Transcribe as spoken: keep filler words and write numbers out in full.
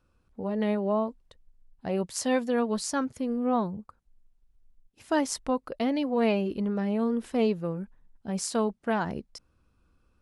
When I walked, I observed there was something wrong. If I spoke any way in my own favor, I saw pride.